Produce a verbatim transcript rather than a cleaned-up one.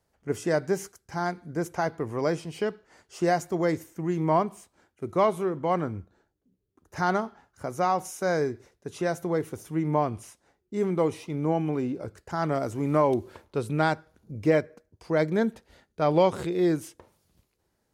But if she had this time, this type of relationship, she has to wait three months. The Gozer Rabbanan Tana, Chazal said that she has to wait for three months, even though she normally, a Tana, as we know, does not get pregnant. The halacha is